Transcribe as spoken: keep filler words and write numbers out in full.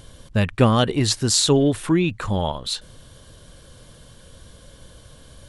that God is the sole free cause,